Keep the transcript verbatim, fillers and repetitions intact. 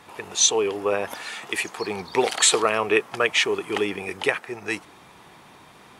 in the soil there. If you're putting blocks around it, make sure that you're leaving a gap in the